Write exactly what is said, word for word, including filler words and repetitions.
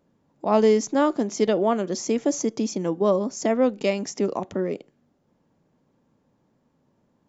while it is now considered one of the safest cities in the world several gangs still operate